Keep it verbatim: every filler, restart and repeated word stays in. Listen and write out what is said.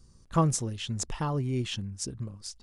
Consolations, palliations at most.